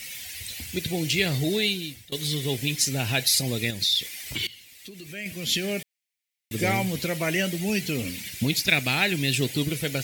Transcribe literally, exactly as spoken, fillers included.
Muito bom dia, Rui, e todos os ouvintes da Rádio São Lourenço. Tudo bem com o senhor? Tudo Calmo, bem. Trabalhando muito? Muito trabalho, o mês de outubro foi bastante